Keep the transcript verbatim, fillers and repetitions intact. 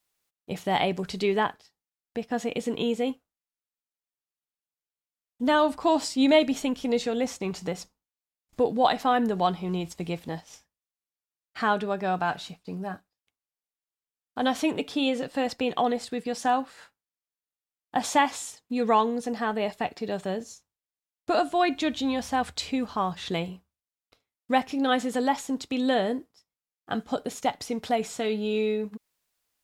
if they're able to do that, because it isn't easy. Now, of course, you may be thinking as you're listening to this, but what if I'm the one who needs forgiveness? How do I go about shifting that? And I think the key is at first being honest with yourself. Assess your wrongs and how they affected others, but avoid judging yourself too harshly. Recognise there's a lesson to be learnt and put the steps in place so you